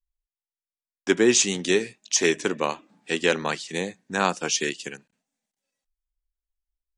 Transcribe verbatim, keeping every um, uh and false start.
Dibe jîngeh çêtir ba heger makîne nehat çêkirin.